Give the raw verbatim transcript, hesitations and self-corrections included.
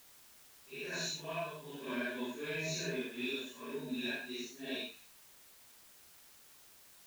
Era situado junto a la confluencia del río Columbia y Snake.